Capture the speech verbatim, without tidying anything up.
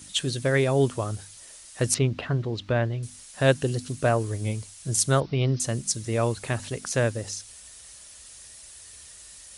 which was a very old one, had seen candles burning, heard the little bell ringing, and smelt the incense of the old Catholic service.